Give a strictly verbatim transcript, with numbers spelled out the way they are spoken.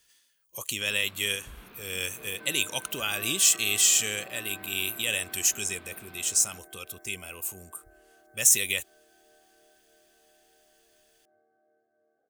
akivel egy ö, ö, elég aktuális és ö, eléggé jelentős közérdeklődésre számot tartó témáról fogunk beszélgetni.